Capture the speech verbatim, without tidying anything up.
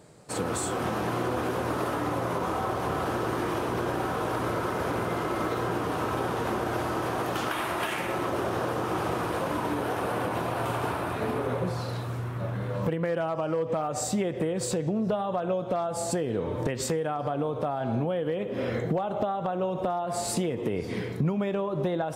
Primera balota siete, segunda balota cero, tercera balota nueve, cuarta balota siete. Número de la